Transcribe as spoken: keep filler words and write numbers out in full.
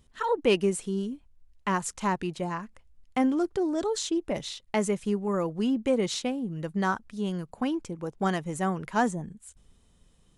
"How big is he?" asked Happy Jack, and looked a little sheepish, as if he were a wee bit ashamed of not being acquainted with one of his own cousins.